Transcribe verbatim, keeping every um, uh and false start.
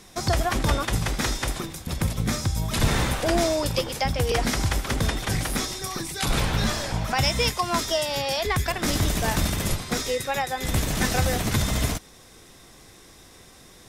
¿Otro trampo no? Uy, te quitaste vida. Parece como que es la carne mítica, porque dispara tan, tan rápido.